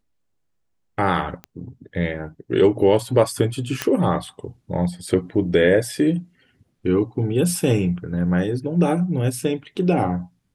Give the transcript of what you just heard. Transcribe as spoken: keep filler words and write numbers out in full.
Ah, é, eu gosto bastante de churrasco. Nossa, se eu pudesse, eu comia sempre, né? Mas não dá, não é sempre que dá.